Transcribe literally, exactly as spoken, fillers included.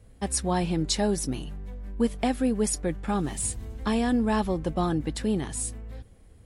That's why him chose me. With every whispered promise, I unraveled the bond between us.